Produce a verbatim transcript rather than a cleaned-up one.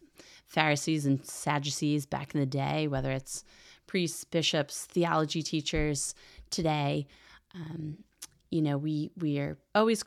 Pharisees and Sadducees back in the day, whether it's priests, bishops, theology teachers today. Um, you know, we we are always